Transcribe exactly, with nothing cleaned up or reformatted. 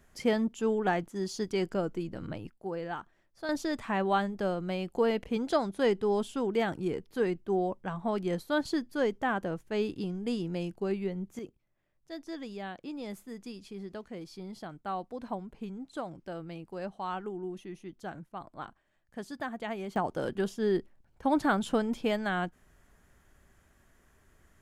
千株来自世界各地的玫瑰啦，算是台湾的玫瑰品种最多、数量也最多，然后也算是最大的非盈利玫瑰园景。在这里啊，一年四季其实都可以欣赏到不同品种的玫瑰花陆陆续续绽放啦。可是大家也晓得，就是通常春天啊，